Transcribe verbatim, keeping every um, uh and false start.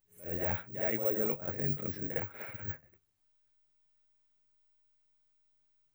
Pero ya, ya igual ya lo pasé, entonces ya.